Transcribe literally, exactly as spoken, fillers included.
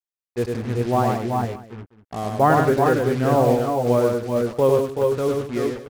this in his life. Uh, Barnabas, as we know, was, was close, close associate